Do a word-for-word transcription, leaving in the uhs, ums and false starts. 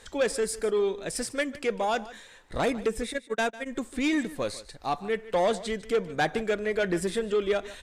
इसको एसेस करो। असेसमेंट के बाद right decision would have been to field first. आपने टॉस जीत के बैटिंग करने का डिसीजन जो लिया